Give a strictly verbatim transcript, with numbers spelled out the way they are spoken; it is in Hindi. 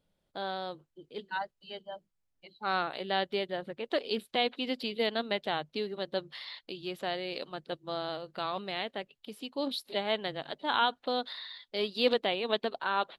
आ, इलाज दिया जा सके, हाँ इलाज दिया जा सके। तो इस टाइप की जो चीजें है ना, मैं चाहती हूँ कि मतलब ये सारे मतलब गांव में आए, ताकि किसी को रह न जा। अच्छा आप अ, ये बताइए, मतलब आप